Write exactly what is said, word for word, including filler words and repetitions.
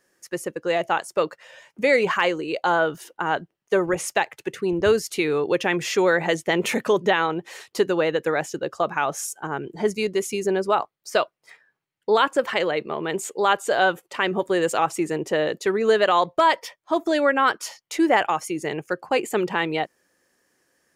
specifically, I thought spoke very highly of uh, the respect between those two, which I'm sure has then trickled down to the way that the rest of the clubhouse um, has viewed this season as well. So lots of highlight moments, lots of time, hopefully this offseason to, to relive it all. But hopefully we're not to that offseason for quite some time yet.